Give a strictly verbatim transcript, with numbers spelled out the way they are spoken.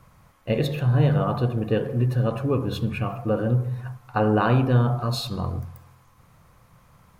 Er ist verheiratet mit der Literaturwissenschaftlerin Aleida Assmann.